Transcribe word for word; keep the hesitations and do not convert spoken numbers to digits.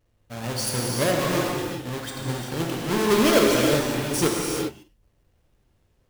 Alright, so then, most of the thing it really is, and it's